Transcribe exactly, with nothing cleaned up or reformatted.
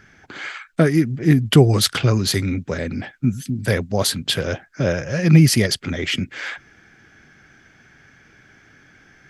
uh, doors closing when there wasn't a, uh, an easy explanation.